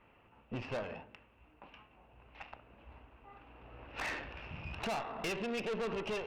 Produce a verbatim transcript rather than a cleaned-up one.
있어요. 자, 예수님께서 그렇게